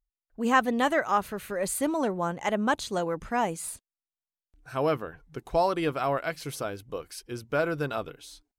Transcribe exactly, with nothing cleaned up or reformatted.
We have another offer for a similar one at a much lower price. However, the quality of our exercise books is better than others.